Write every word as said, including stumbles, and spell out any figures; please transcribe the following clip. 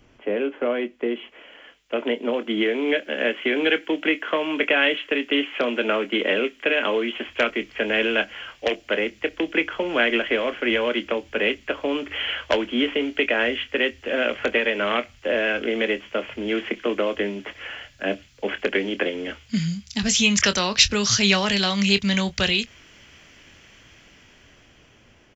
Zellfreude ist, dass nicht nur die Jünger, das jüngere Publikum begeistert ist, sondern auch die Älteren, auch unser traditionelles Operettenpublikum, das eigentlich Jahr für Jahr in die Operette kommt. Auch die sind begeistert äh, von dieser Art, äh, wie wir jetzt das Musical hier äh, auf die Bühne bringen. Mhm. Aber Sie haben es gerade angesprochen, jahrelang hat man Operette